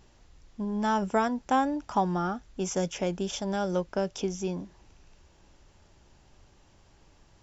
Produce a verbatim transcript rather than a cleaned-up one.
Navratan Korma is a Traditional Local Cuisine